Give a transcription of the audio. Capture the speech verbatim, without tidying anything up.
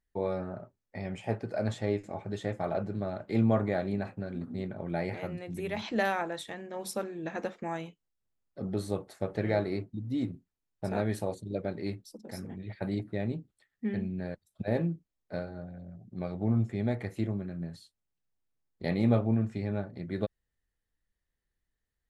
هي مش حتة أنا شايف أو حد شايف، على قد ما إيه المرجع لينا إحنا الاتنين أو لأي حد ان دي بن... رحلة علشان نوصل لهدف معين. بالظبط. فبترجع امم. لإيه؟ للدين. صح. فالنبي صلى الله عليه وسلم قال إيه؟ الصلاة كان والسلام. ليه حديث يعني، امم. إن اثنان آه مغبون فيهما كثير من الناس. يعني إيه مغبون فيهما؟ يعني